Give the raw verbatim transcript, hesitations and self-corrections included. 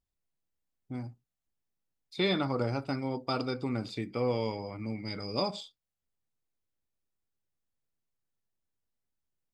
Eh, Sí, en las orejas tengo un par de tunelcitos número dos.